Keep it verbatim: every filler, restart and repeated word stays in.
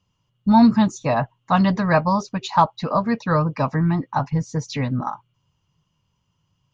Montpensier funded the rebels which helped to overthrow the government of his sister-in-law.